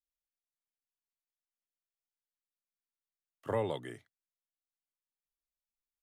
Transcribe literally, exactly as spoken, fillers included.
Prologi.